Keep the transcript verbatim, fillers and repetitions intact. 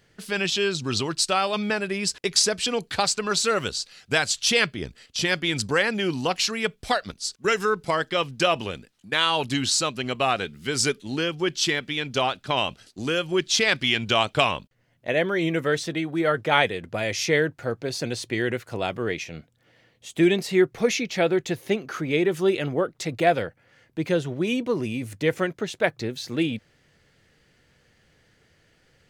finishes, resort-style amenities, exceptional customer service. That's Champion. Champion's brand new luxury apartments. River Park of Dublin. Now do something about it. Visit live with champion dot com. live with champion dot com. At Emory University, we are guided by a shared purpose and a spirit of collaboration. Students here push each other to think creatively and work together because we believe different perspectives lead